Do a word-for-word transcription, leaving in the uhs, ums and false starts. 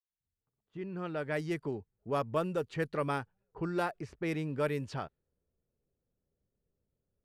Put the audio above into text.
चिह्न लगाइएको वा बन्द क्षेत्रमा खुल्ला स्पेरिङ गरिन्छ।